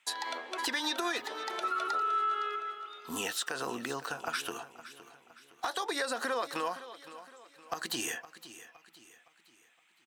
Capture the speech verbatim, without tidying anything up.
Тебе не дует? Нет, сказала белка. А что? А то бы я закрыл окно. А где?